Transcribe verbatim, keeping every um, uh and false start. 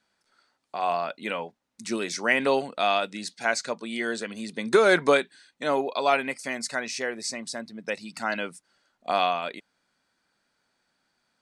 uh, you know, Julius Randle uh, these past couple years. I mean, he's been good, but, you know, a lot of Knicks fans kind of share the same sentiment that he kind of, uh,